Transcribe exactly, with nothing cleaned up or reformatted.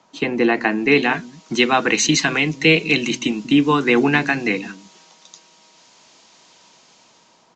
La Virgen de la Candela lleva precisamente el distintivo de una candela.